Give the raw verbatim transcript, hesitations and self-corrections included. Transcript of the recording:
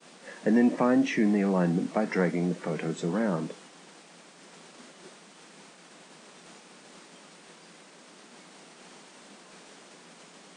and then fine-tune the alignment by dragging the photos around.